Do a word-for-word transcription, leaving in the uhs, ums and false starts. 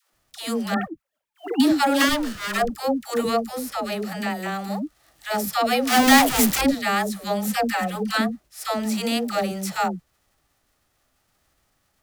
क्युमा यिनीहरूलाई भारतको पूर्वको सबैभन्दा लामो र सबैभन्दा स्थिर राजवंशका रूपमा सम्झिने गरिन्छ।